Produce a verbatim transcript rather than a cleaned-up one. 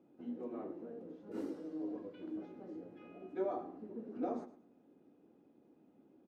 ビートのある歌いとしてお届けいたします。ではラスト